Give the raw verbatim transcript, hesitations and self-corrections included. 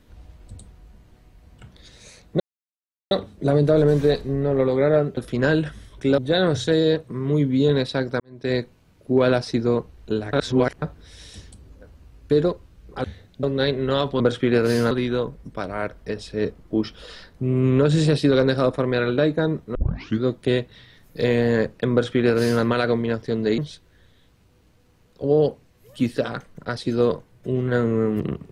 No, lamentablemente no lo lograron. Al final, ya no sé muy bien exactamente cuál ha sido la casualidad, pero no ha podido parar ese push. No sé si ha sido que han dejado farmear el Lycan, no ha sido que eh, Ember Spirit ha tenido una mala combinación de ins, o quizá ha sido una,